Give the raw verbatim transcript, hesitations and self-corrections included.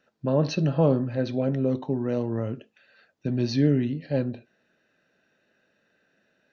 Mountain Home has one local railroad, the Missouri and